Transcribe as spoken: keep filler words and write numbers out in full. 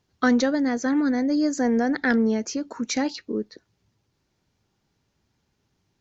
آنجا به نظر مانند یک زندان امنیتی کوچک بود.